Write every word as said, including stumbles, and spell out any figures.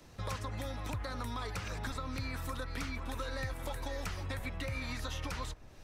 I won't put down the mic, cause I'm here for the people that let fuck all. Every day is a struggle.